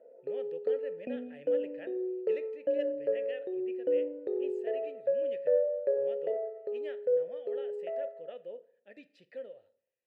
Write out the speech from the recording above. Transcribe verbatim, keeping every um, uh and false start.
ᱱᱚᱣᱟ ᱫᱚᱠᱟᱱ ᱨᱮ ᱢᱮᱱᱟᱜ ᱟᱭᱢᱟ ᱞᱮᱠᱟᱱ ᱤᱞᱮᱠᱴᱨᱤᱠᱮᱞ ᱵᱷᱮᱱᱮᱜᱟᱨ ᱤᱫᱤ ᱠᱟᱛᱮ ᱤᱧ ᱥᱟᱹᱨᱤᱜᱤᱧ ᱨᱩᱢᱩᱧ ᱟᱠᱟᱱᱟ। ᱱᱚᱣᱟ ᱫᱚ ᱤᱧᱟᱹᱜ ᱱᱟᱣᱟ ᱚᱲᱟᱜ ᱥᱮᱴᱟᱯ ᱠᱚᱨᱟᱣ ᱫᱚ ᱟᱹᱰᱤ ᱪᱤᱠᱟᱹᱲᱚᱜᱼᱟ।